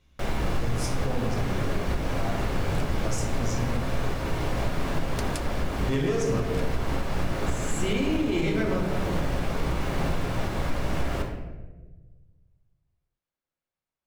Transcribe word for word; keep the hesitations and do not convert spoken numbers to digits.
Beleza, mano? Sim! Ninguém vai mandar.